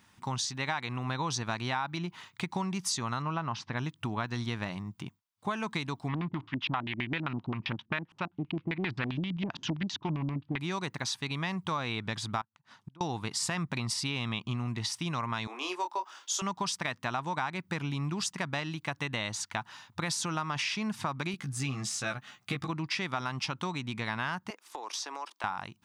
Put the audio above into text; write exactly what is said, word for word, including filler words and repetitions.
considerare numerose variabili che condizionano la nostra lettura degli eventi. Quello che i documenti ufficiali rivelano con certezza è che Teresa e Lidia subiscono un ulteriore trasferimento a Ebersbach, dove, sempre insieme in un destino ormai univoco, sono costrette a lavorare per l'industria bellica tedesca, presso la Maschinenfabrik Zinsser, che produceva lanciatori di granate, forse mortai.